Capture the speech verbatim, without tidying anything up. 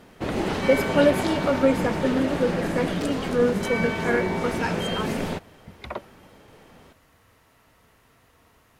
This policy of resettlement was especially true for the Terek Cossacks.